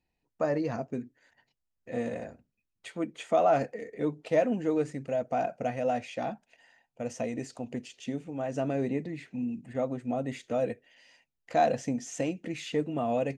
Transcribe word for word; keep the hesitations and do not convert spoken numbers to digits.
Parei rápido. É, tipo, te falar, e eu quero um jogo assim pra pra pra relaxar, pra sair desse competitivo, mas a maioria dos, hum, jogos modo história, cara, assim, sempre chega uma hora